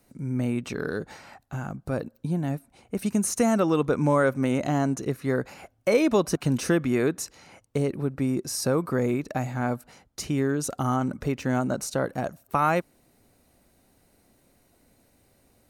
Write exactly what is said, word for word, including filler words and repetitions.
major. Uh, but, you know, if, if you can stand a little bit more of me, and if you're able to contribute, it would be so great. I have tiers on Patreon that start at five